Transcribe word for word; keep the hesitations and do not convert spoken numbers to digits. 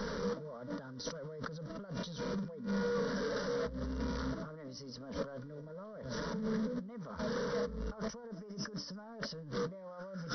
watered down straight away because the blood just went. I've never seen so much blood in all my life. Never. I've tried to be a good Samaritan. Now I won't be